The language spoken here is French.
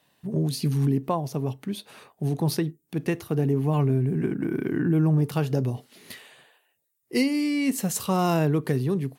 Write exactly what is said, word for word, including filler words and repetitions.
ou si vous voulez pas en savoir plus, on vous conseille peut-être d'aller voir le, le, le, le long métrage d'abord. Et ça sera l'occasion du coup